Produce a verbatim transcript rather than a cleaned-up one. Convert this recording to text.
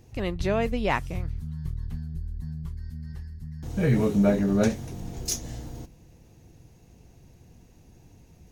and enjoy the yakking. Hey, welcome back, everybody.